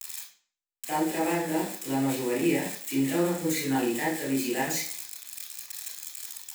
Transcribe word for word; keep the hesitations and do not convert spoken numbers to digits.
D'altra banda, la masoveria tindrà una funcionalitat de vigilància